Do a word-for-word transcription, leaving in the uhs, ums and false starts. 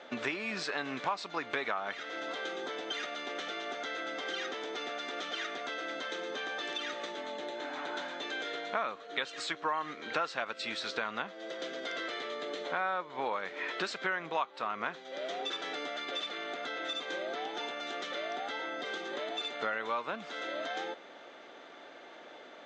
These and possibly Big Eye. Oh, guess the super arm does have its uses down there. Oh boy, disappearing block time, eh? Very well then.